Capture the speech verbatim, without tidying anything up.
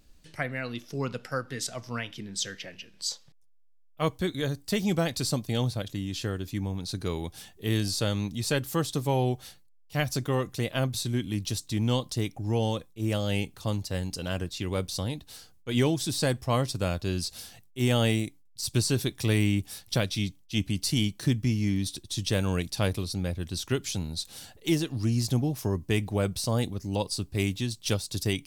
primarily for the purpose of ranking in search engines. I'll put, uh, taking you back to something else actually you shared a few moments ago is um, you said, first of all, categorically, absolutely just do not take raw A I content and add it to your website. But you also said prior to that is A I, specifically ChatGPT, could be used to generate titles and meta descriptions. Is it reasonable for a big website with lots of pages just to take